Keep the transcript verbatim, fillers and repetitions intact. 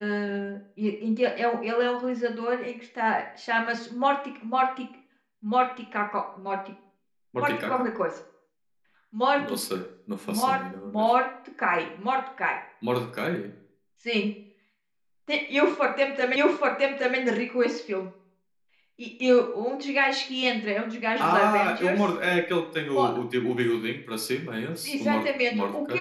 e- em que é, o- ele é o realizador em que está, chama-se Morty, Morty, Morty, Caco- Morty, Morty Morticaca? qualquer coisa. Não Morto, sei, não faço a Mor, mínima mesmo. Mordecai, Mordecai. Mordecai? Sim. Te- Eu fartei-me também, eu fartei-me também de rir com esse filme. E eu, um dos gajos que entra é um dos gajos dos Ah, é, o Morde... Avengers. é aquele que tem o, Mo- o, tipo, o bigodinho para cima, é esse? O Morde... Exatamente. O que Mordecai?